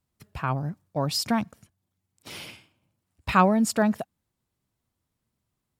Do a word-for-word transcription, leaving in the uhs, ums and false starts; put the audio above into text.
power or strength. Power and strength